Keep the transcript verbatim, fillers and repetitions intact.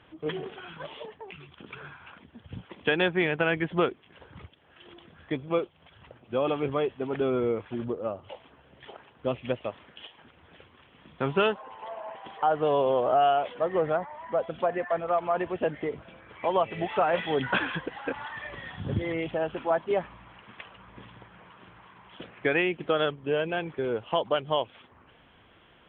Macam mana Fing hantar harga sebab? Sebab jauh lebih baik daripada Freebird lah. Gas biasa. Samsul? Also, uh, bagus lah. Sebab tempat dia, panorama dia pun cantik. Allah terbuka handphone. Jadi saya rasa puas hati lah. Sekarang kita ada perjalanan ke Hauptbahnhof.